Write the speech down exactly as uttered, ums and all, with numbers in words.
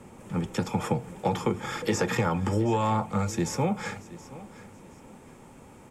avec quatre enfants entre eux. Et ça crée un brouhaha incessant.